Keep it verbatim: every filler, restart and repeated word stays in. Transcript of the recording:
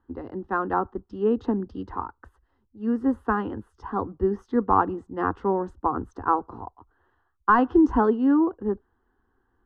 and found out that D H M Detox uses science to help boost your body's natural response to alcohol. I can tell you that